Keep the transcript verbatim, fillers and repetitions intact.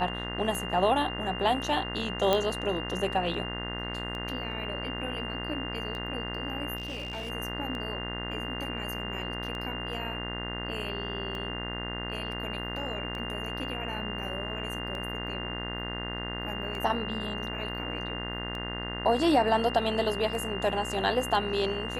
una secadora, una plancha y todos esos productos de cabello. Claro, el problema con esos productos, ¿sabes qué? A veces cuando es internacional que cambia el, el conector, entonces hay que llevar adaptadores y todo este tema cuando es también para el cabello. Oye, y hablando también de los viajes internacionales, también